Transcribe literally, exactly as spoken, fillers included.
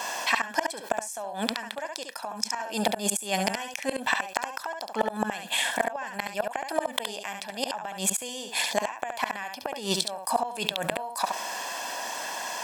ทั้งเพื่อจุดประสงค์ทางธุรกิจของชาวอินโดนีเซียง่ายขึ้นภายใต้ข้อตกลงใหม่ระหว่างนายกรัฐมนตรีแอนโทนี อัลบานิซีและประธานาธิบดีโจโค วิโดโด